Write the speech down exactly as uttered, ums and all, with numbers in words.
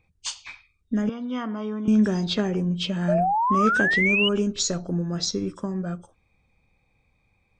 Nalya nnyo amayuuni nga nkyali mu kyalo naye kati ne bw'olimpisa ku mumwa sibikombako.